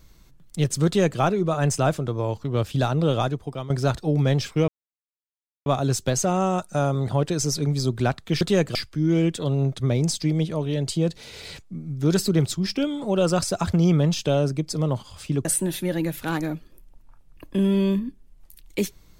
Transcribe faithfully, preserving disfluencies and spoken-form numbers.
Jetzt wird ja gerade über eins Live und aber auch über viele andere Radioprogramme gesagt, oh Mensch, früher war alles besser, ähm, heute ist es irgendwie so glatt gespült und mainstreamig orientiert. Würdest du dem zustimmen oder sagst du, ach nee, Mensch, da gibt es immer noch viele... Das ist eine schwierige Frage. Ich